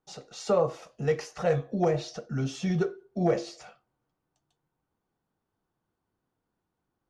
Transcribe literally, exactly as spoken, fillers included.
sauf l'extrême ouest, le sud-ouest.